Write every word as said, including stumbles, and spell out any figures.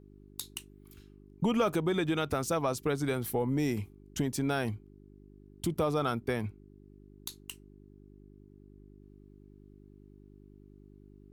Goodluck Ebele Jonathan served as president for May twenty-ninth, two thousand ten.